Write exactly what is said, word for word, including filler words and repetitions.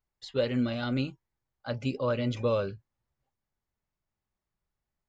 were in Miami at the Orange Bowl.